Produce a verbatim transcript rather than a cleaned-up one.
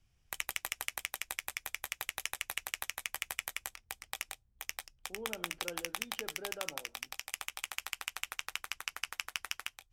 Una mitragliatrice Breda Mod.